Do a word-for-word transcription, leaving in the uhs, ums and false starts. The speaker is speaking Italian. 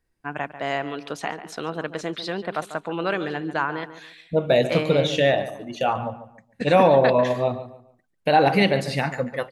Avrebbe molto senso, no, sarebbe semplicemente pasta al pomodoro e melanzane. Vabbè, il tocco da chef, Ehm diciamo. Però però alla fine penso sia anche un piatto